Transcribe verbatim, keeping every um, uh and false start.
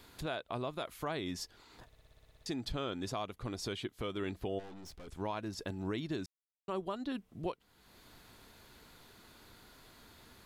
that. I love that phrase. In turn, this art of connoisseurship further informs both writers and readers. I wondered what